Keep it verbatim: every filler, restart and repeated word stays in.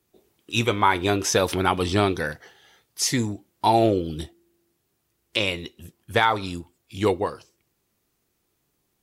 even my young self when I was younger, to own and value your worth.